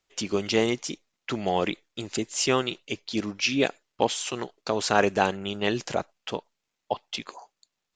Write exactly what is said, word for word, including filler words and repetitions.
Difetti congeniti, tumori, infezioni e chirurgia possono causare danni nel tratto ottico.